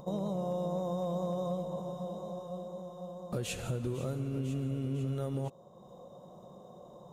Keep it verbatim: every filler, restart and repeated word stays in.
أشهد أن